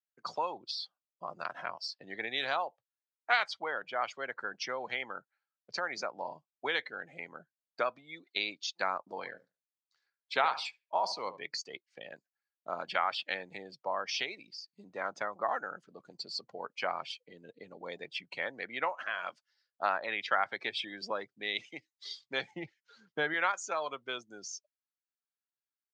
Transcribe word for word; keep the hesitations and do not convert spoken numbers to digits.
to close on that house, and you're going to need help. That's where Josh Whitaker, Joe Hamer, attorneys at law, Whitaker and Hamer, W H dot lawyer. Josh, also a big state fan. Uh, Josh and his bar Shady's in downtown Gardner. If you're looking to support Josh in in a way that you can, maybe you don't have uh, any traffic issues like me. maybe maybe you're not selling a business